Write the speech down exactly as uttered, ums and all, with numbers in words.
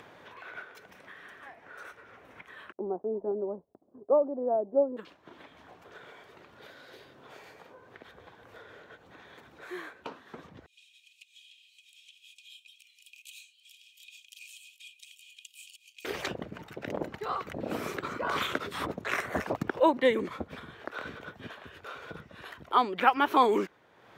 My things are on the way. Go get it out, go get it. Oh damn. I'm gonna drop my phone.